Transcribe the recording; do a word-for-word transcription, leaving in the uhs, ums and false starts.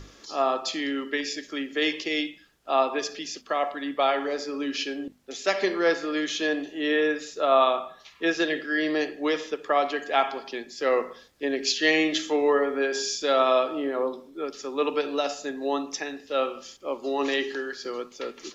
uh, to basically vacate uh, this piece of property by resolution. The second resolution is, uh, is an agreement with the project applicant. So in exchange for this, uh, you know, it's a little bit less than one tenth of, of one acre. So it's a